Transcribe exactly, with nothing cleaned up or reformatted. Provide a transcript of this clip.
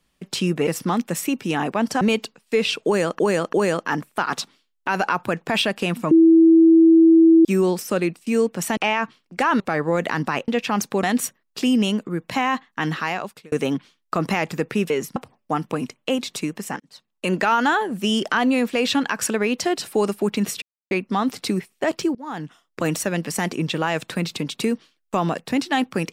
to you this month, the C P I went up amid fish, oil, oil, oil, and fat. Other upward pressure came from fuel, solid fuel, percent air, garment by road and by intertransportments, cleaning, repair, and hire of clothing, compared to the previous up one point eight two percent. In Ghana, the annual inflation accelerated for the fourteenth straight month to thirty-one point seven percent in July of twenty twenty-two from twenty-nine point